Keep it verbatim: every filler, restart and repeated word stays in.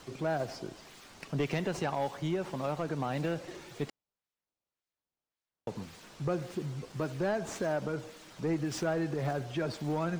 classes. Und ihr kennt das ja auch hier von eurer Gemeinde. But but that Sabbath they decided to have just one